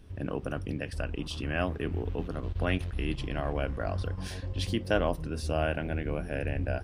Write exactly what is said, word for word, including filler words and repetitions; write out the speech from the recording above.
and open up index dot H T M L, it will open up a blank page in our web browser. Just keep that off to the side. I'm going to go ahead and uh,